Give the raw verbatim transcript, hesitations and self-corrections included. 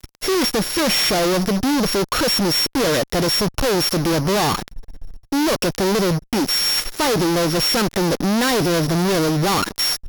Here's the first show of the beautiful Christmas spirit that is supposed to be abroad. Look at the little beasts fighting over something that neither of them really wants.